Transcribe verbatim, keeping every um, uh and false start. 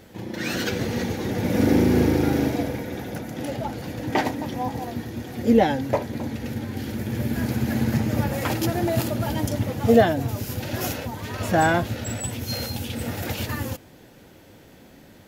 Ilan? Ilan? Sa?